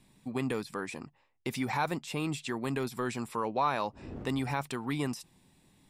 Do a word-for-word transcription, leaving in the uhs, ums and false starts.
Windows version. If you haven't changed your Windows version for a while, then you have to reinstall